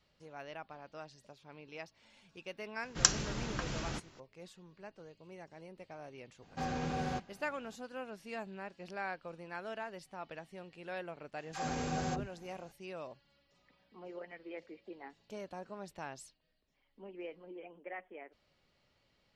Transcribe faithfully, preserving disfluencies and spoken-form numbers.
llevadera para todas estas familias y que tengan lo que es lo mínimo y lo básico, que es un plato de comida caliente cada día en su casa. Está con nosotros Rocío Aznar, que es la coordinadora de esta operación Kilo de los Rotarios de Madrid. Buenos días, Rocío. Muy buenos días, Cristina. ¿Qué tal? ¿Cómo estás? Muy bien, muy bien, gracias.